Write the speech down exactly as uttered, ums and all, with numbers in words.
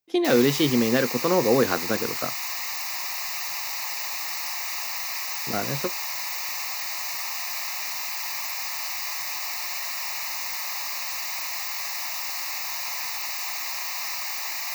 的には嬉しい悲鳴になることの方が多いはずだけどさ。まあね、そ、